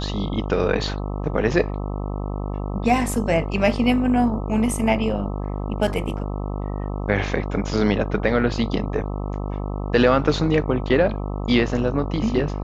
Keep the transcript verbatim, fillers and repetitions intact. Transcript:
y, y todo eso. ¿Te parece? Ya, súper. Imaginémonos un escenario hipotético. Perfecto. Entonces, mira, te tengo lo siguiente. Te levantas un día cualquiera y ves en las ¿Mm? noticias